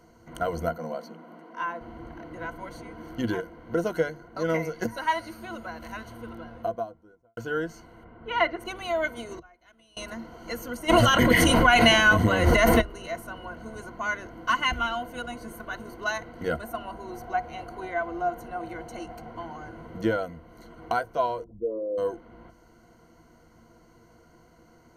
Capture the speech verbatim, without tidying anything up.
I was not going to watch it. I Did I force you? You did. I, but it's okay. You okay. know what I'm saying? So how did you feel about it? How did you feel about it? About the entire series? Yeah, just give me a review. Like, I mean, it's receiving a lot of critique right now, but definitely as someone who is a part of, I have my own feelings, just somebody who's black, yeah. but someone who's black and queer, I would love to know your take on. Yeah, I thought the